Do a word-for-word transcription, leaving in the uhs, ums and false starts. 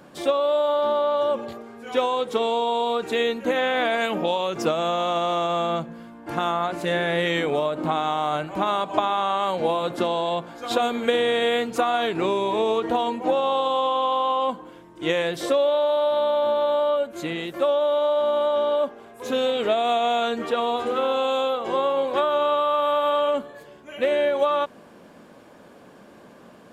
手就住今天活着，他先与我谈，他帮我走，生命在路通过。耶稣基督赐人救恩，你我。